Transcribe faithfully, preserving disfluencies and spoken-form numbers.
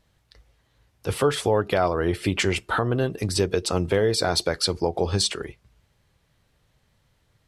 The first-floor gallery features permanent exhibits on various aspects of local history.